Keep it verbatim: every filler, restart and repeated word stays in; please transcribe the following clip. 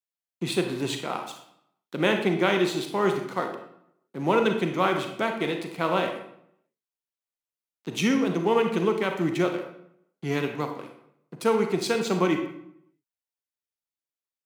He said to this guest, "The man can guide us as far as the cart, and one of them can drive us back in it to Calais. The Jew and the woman can look after each other," he added abruptly, "until we can send somebody